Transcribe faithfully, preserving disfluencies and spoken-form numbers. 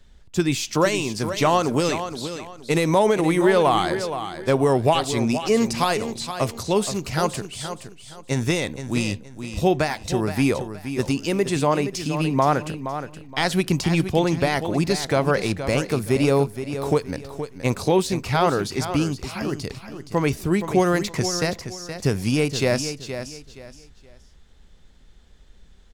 to the strains of John Williams, in a moment we realize that we're watching the end titles of Close Encounters, and then we pull back to reveal that the image is on a T V monitor. As we continue pulling back, we discover a bank of video equipment, and Close Encounters is being pirated from a three-quarter inch cassette to V H S.